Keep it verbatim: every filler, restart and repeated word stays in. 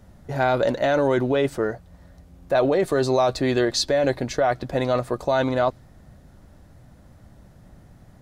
We have an aneroid wafer. That wafer is allowed to either expand or contract depending on if we're climbing out.